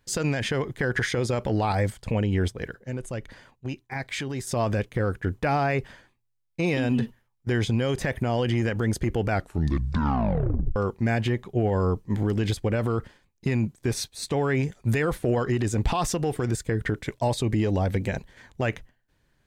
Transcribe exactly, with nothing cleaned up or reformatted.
Suddenly that show character shows up alive twenty years later. And it's like, we actually saw that character die. And mm-hmm. there's no technology that brings people back from the dead or magic or religious, whatever, in this story. Therefore, it is impossible for this character to also be alive again. Like,